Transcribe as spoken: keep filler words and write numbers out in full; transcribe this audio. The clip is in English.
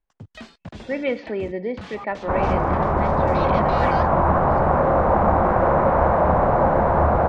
Previously, the district operated elementary and high schools.